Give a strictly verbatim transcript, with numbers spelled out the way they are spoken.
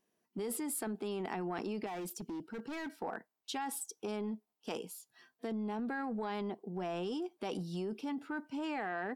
This is something I want you guys to be prepared for, just in case. The number one way that you can prepare